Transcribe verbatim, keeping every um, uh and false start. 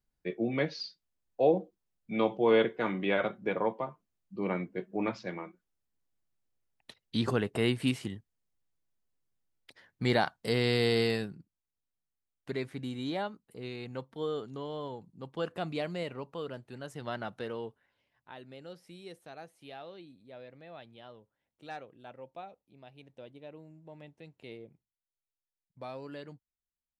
eh, un mes o no poder cambiar de ropa durante una semana. Híjole, qué difícil. Mira, eh, preferiría eh, no puedo, no, no poder cambiarme de ropa durante una semana, pero al menos sí estar aseado y, y haberme bañado. Claro, la ropa, imagínate, va a llegar un momento en que va a oler